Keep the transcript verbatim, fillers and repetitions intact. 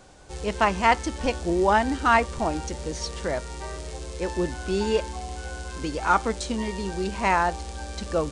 If I had to pick one high point of this trip, it would be the opportunity we had to go